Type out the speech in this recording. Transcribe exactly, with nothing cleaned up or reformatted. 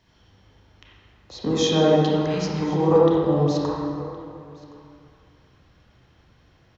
смешарики песня город омск